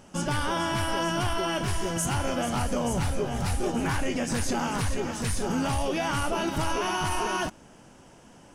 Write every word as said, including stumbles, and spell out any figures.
سر به قدو نرگس شهر لاغه اول فرد